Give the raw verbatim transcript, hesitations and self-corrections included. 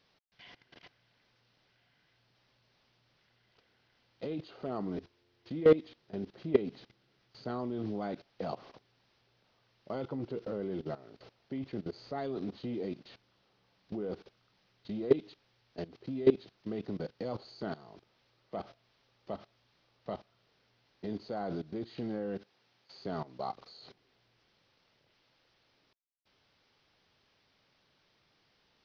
H family, G H and P H sounding like F. Welcome to Early Learners, featuring the silent G H with G H and P H making the F sound f, f, f, inside the dictionary sound box.